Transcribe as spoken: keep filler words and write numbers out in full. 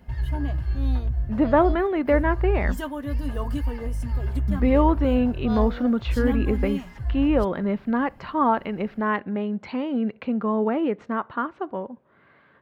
Developmentally, they're not there. Building emotional maturity is a skill, and if not taught and if not maintained, can go away. It's not possible.